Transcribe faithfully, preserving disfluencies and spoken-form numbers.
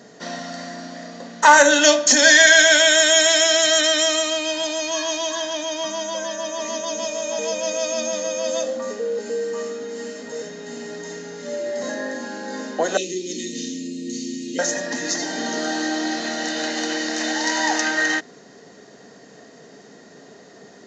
I look to you. We love you, Winnie. Rest in peace.